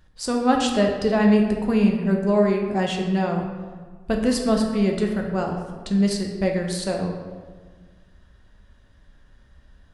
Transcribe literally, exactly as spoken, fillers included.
So much that, did I meet the queen, her glory I should know. But this must be a different wealth, to miss it beggars so.